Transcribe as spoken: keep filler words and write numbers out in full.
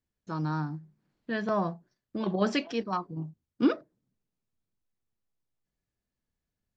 잖아. 그래서 뭔가 멋있기도 하고. 응?